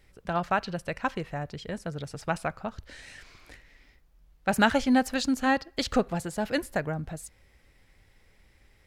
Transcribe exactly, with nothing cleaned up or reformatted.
darauf warte, dass der Kaffee fertig ist, also dass das Wasser kocht. Was mache ich in der Zwischenzeit? Ich gucke, was ist auf Instagram passiert.